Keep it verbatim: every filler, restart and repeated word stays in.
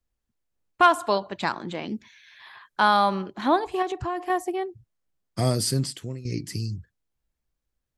Possible, but challenging. Um, how long have you had your podcast again? Uh, since twenty eighteen.